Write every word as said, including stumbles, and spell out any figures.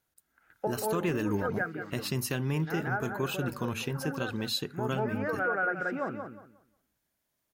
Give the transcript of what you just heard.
La storia dell'uomo è essenzialmente un percorso di conoscenze trasmesse oralmente.